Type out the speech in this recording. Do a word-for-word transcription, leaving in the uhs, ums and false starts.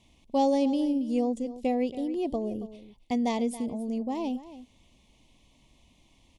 Well, I mean, yielded very amiably, and that is the only way.